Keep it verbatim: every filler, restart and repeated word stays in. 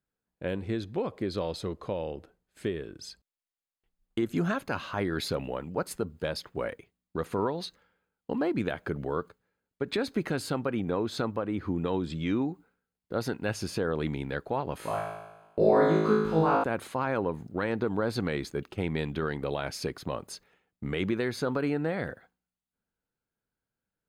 And his book is also called Fizz. If you have to hire someone, what's the best way? Referrals? Well, maybe that could work. But just because somebody knows somebody who knows you doesn't necessarily mean they're qualified. Or you could pull out that file of random resumes that came in during the last six months. Maybe there's somebody in there.